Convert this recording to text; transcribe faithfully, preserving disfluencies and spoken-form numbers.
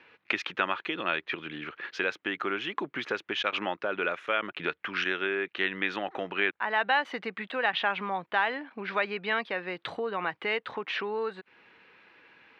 Qu'est-ce qui t'a marqué dans la lecture du livre? C'est l'aspect écologique ou plus l'aspect charge mentale de la femme qui doit tout gérer, qui a une maison encombrée? À la base, c'était plutôt la charge mentale, où je voyais bien qu'il y avait trop dans ma tête, trop de choses.